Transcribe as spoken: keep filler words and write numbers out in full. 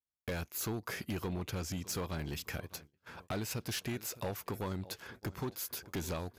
Erzog ihre Mutter sie zur Reinlichkeit. Alles hatte stets aufgeräumt, geputzt, gesaugt